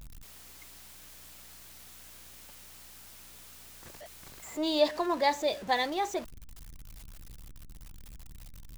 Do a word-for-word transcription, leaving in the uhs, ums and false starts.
Sí, es como que hace, para mí hace